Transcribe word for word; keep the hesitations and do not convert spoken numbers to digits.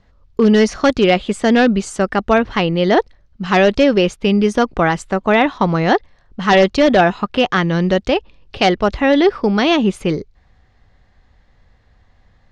ঊনৈছ শ তিৰাশী চনৰ বিশ্বকাপৰ ফাইনেলত ভাৰতে ৱেষ্ট ইণ্ডিজক পৰাস্ত কৰাৰ সময়ত ভাৰতীয় দৰ্শকে আনন্দতে খেলপথাৰলৈ সোমাই আহিছিল।